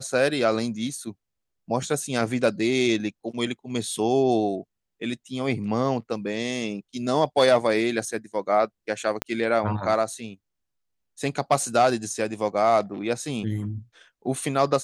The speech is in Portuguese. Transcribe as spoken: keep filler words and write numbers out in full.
série, além disso, mostra assim a vida dele, como ele começou. Ele tinha um irmão também que não apoiava ele a ser advogado, que achava que ele era um Ah, cara assim sem capacidade de ser advogado. E assim, sim. o final da